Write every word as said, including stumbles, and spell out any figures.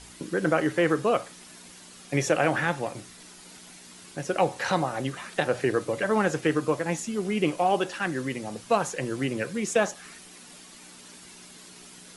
written about your favorite book. And he said, I don't have one. I said, oh, come on, you have to have a favorite book. Everyone has a favorite book. And I see you reading all the time. You're reading on the bus and you're reading at recess.